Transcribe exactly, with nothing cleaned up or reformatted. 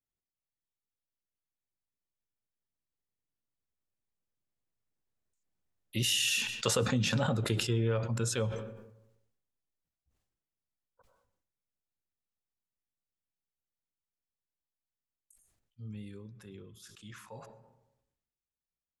Ixi, tô sabendo de nada. O que que aconteceu? Meu Deus, que forte.